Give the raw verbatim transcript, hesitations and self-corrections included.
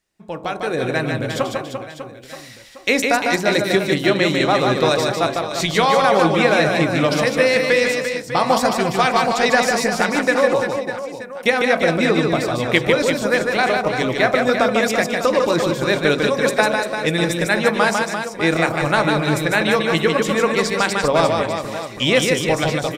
por parte del gran inversor. Esta es la lección que yo me he llevado de todas esas etapas. Si yo ahora volviera a decir, los E T Fs, vamos a triunfar, vamos a ir a sesenta mil de nuevo, ¿qué habría aprendido de un pasado? Que puede suceder, claro, porque lo que he aprendido también es que aquí todo puede suceder, pero tengo que estar en el escenario más eh, razonable, en el escenario que yo considero que es más probable. Y ese, por la situación